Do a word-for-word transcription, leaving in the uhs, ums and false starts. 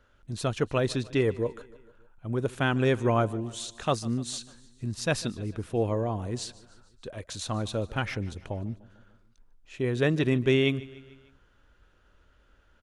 in such a place as Deerbrook, and with a family of rivals, cousins, incessantly before her eyes, to exercise her passions upon, she has ended in being